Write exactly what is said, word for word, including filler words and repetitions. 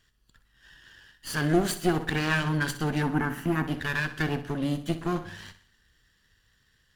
Sallustio crea una storiografia di carattere politico